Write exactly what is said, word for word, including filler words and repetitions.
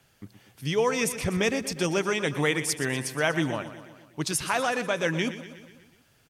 Vuori is committed to delivering a great experience for everyone, which is highlighted by their new